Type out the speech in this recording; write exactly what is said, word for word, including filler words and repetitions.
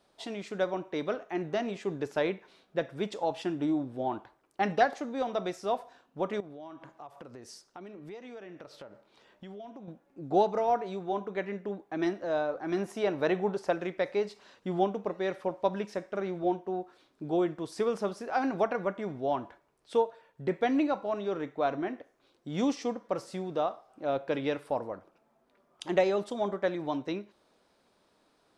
you should have on table, and then you should decide that which option do you want, and that should be on the basis of what you want after this. I mean, where you are interested. You want to go abroad, you want to get into M N C and very good salary package, you want to prepare for public sector, you want to go into civil services, I mean whatever what you want. So depending upon your requirement, you should pursue the uh, career forward. And I also want to tell you one thing,